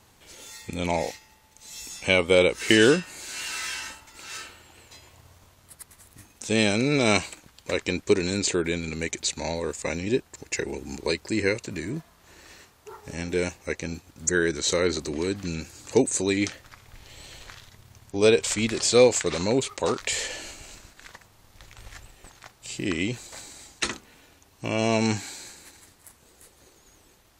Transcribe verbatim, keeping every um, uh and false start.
And then I'll have that up here. Then uh, I can put an insert in to make it smaller if I need it, which I will likely have to do. And uh, I can vary the size of the wood and hopefully let it feed itself for the most part. Okay. Um,